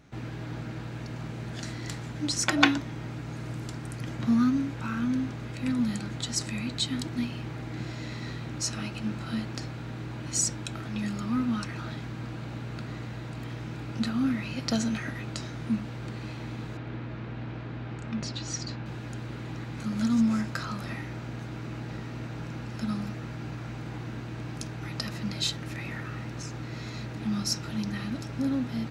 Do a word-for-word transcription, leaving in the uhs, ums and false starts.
I'm just gonna pull on the bottom of your lid just very gently so I can put this on your lower waterline. Don't worry, it doesn't hurt. It's just a little more color, a little more definition for your eyes. I'm also putting that a little bit